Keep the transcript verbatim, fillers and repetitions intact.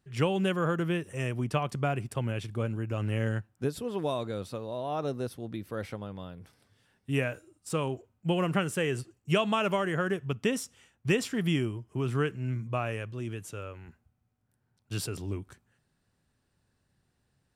Joel never heard of it, and we talked about it. He told me I should go ahead and read it on the air. This was a while ago, so a lot of this will be fresh on my mind. Yeah, so but what I'm trying to say is y'all might have already heard it, but this this review was written by, I believe it's, um, just says Luke.